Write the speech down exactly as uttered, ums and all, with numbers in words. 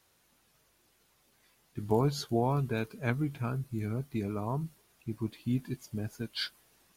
The boy swore that every time he heard the alarm, he would heed its message.